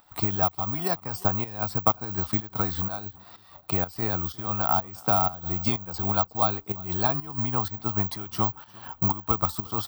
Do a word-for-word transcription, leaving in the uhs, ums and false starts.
que la familia Castañeda hace parte del desfile tradicional que hace alusión a esta leyenda, según la cual en el año mil novecientos veintiocho un grupo de pastusos